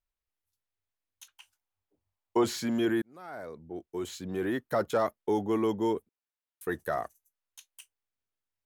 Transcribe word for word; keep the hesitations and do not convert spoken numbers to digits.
Osimiri Nile bụ osimiri kacha ogologo n'Afrịka.